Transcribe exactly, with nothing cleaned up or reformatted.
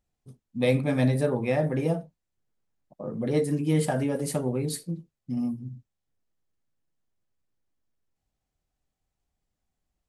Bank में manager हो गया है, बढ़िया। और बढ़िया जिंदगी है, शादी वादी सब हो गई उसकी। हम्म।